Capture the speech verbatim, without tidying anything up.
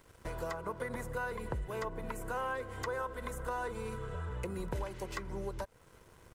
Gone up in the sky, way up in the sky, way up in the sky. Any boy touch the road.